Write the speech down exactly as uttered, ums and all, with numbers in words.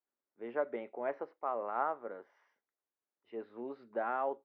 Veja bem, com essas palavras, Jesus dá